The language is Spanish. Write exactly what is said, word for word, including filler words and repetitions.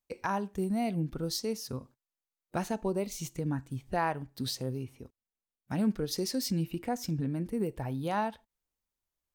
al tener un proceso, vas a poder sistematizar tu servicio. ¿Vale? Un proceso significa simplemente detallar